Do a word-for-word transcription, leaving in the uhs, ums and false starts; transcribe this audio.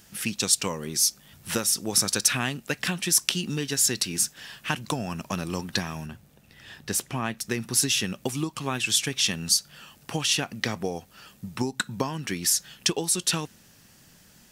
feature stories. This was at a time the country's key major cities had gone on a lockdown. Despite the imposition of localized restrictions, Portia Gabor broke boundaries to also tell